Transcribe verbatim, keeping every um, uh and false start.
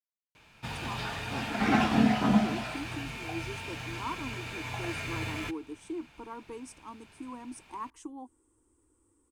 Noises that not only take place right on board the ship, but are based on the Q M's actual